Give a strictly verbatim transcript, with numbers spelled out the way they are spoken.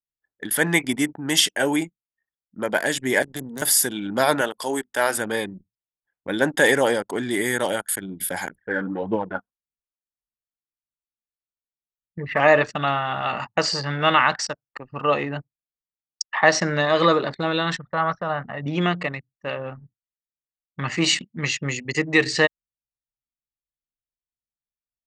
الفن الجديد مش أوي، ما بقاش بيقدّم نفس المعنى القوي بتاع زمان، والّا أنت إيه رأيك؟ قُل لي إيه رأيك في ال في ح في الموضوع ده؟ مش عارف أنا حاسس إن أنا عكسك في الرأي ده، حاسس إن أغلب الأفلام اللي أنا شُفتها مثلًا قديمة كانت ما فيش مش مش بتدّي رسالة.